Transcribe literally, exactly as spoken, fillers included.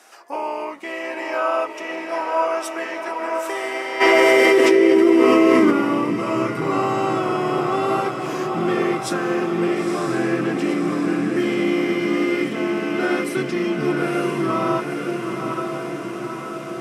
Oh, giddy up, jingle horse, pick up your feet, jingle around the clock, mix and mingle and a jingle and beat, that's the Jingle Bell Rock.